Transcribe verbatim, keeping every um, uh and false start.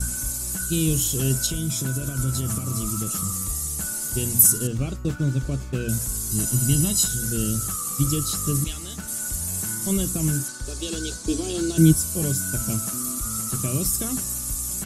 i już cieńsze zera będzie bardziej widoczne. Więc warto tę zakładkę odwiedzać, żeby widzieć te zmiany. One tam za wiele nie wpływają na nic, po prostu taka ciekawostka.